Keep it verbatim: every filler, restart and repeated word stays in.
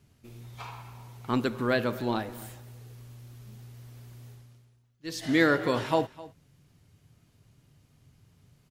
on the bread of life. This miracle helped